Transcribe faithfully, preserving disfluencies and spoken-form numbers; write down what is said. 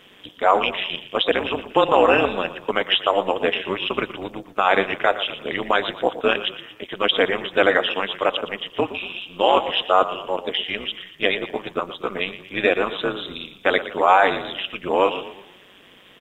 e Cal, enfim. Nós teremos um panorama de como é que está o Nordeste hoje, sobretudo na área de Caatinga. E o mais importante é que nós teremos delegações praticamente em todos os nove estados nordestinos e ainda convidamos também lideranças intelectuais, estudiosos